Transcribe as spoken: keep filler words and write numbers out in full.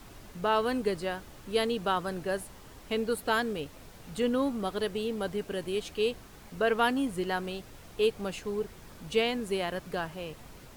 बावन गजा यानी बावन गज़ हिंदुस्तान में जुनूब मग़रबी मध्य प्रदेश के बरवानी ज़िला में एक मशहूर जैन ज़ियारतगाह है।